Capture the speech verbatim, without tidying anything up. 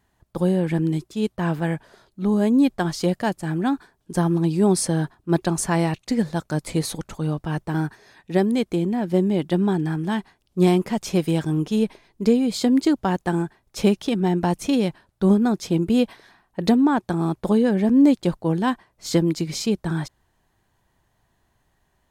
Toyo ramne ki tavar luo ni tang sheka zamrang zamlang yongse matang saya zhiglaka cesu choyo batang ramne dena veme rama namla nyanka chewe gangi deyu shimjig batang cheki manba che donang chenbi rama tang toyo ramne kyokola shimjig shi tang